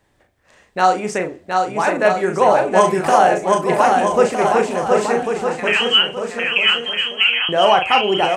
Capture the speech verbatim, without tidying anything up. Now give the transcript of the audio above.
Now you say, now you why say, would that be your goal? Well, because, well, because, pushing and pushing and pushing and pushing and pushing and pushing and pushing. No, I probably got